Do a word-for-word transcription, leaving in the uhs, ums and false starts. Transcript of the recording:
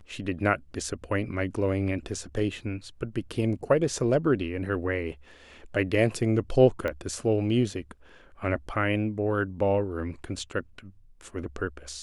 She did not disappoint my glowing anticipations, but became quite a celebrity in her way by dancing the polka to slow music on a pine board ballroom constructed for the purpose.